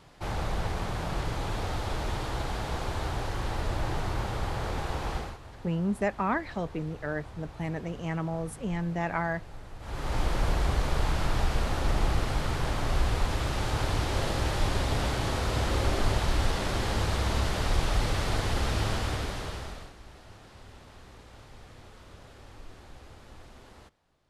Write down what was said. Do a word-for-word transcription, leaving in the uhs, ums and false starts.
Wings that are helping the earth and the planet, the animals, and that are